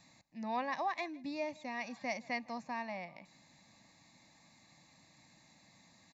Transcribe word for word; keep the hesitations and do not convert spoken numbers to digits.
No lah, what M B S sia? It's at Sentosa leh.